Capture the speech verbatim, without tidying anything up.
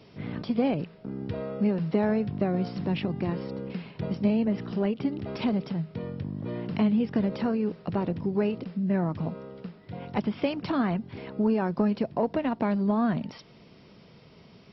Today, we have a very, very special guest. His name is Clayton Tennyson, and he's going to tell you about a great miracle. At the same time, we are going to open up our lines